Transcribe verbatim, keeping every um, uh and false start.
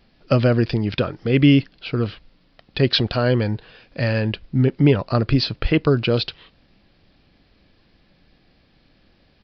of everything you've done. Maybe sort of take some time and, and you know, on a piece of paper, just